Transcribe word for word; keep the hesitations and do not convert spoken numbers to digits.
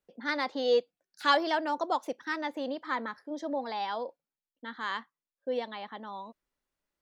สิบห้า นาที คราวที่แล้วน้องก็บอก สิบห้า นาที นี่ผ่านมาครึ่งชั่วโมงแล้วนะคะ คือยังไงอะคะน้อง?